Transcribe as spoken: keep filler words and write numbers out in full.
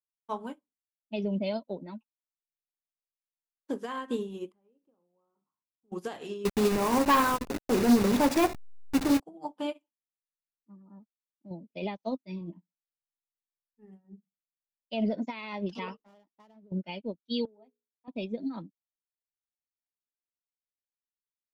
Hồng ấy. Mày dùng thế ổn không? Thực ra thì thấy, kiểu, ờ, ngủ dậy thì nó ra cũng ngủ ra một đống sao chép, nói chung cũng ô kê. Ờ, ồ, thế là tốt rồi nhỉ? Ừm. Kem dưỡng da thì tao tao tao đang dùng cái của Kiehl's ấy, tao thấy dưỡng ẩm.